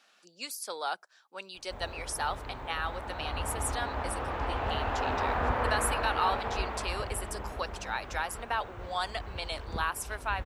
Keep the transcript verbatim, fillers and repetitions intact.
used to look when you did them yourself, and now with the Mani system is a complete game changer. The best thing about Olive and June too is it's a quick dry. Dries in about one minute, lasts for five